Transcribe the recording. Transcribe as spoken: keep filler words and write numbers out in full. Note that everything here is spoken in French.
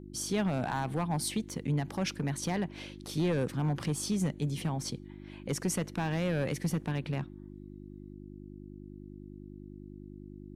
réussir à avoir ensuite une approche commerciale qui est vraiment précise et différenciée. Est-ce que ça te paraît, est-ce que ça te paraît clair ?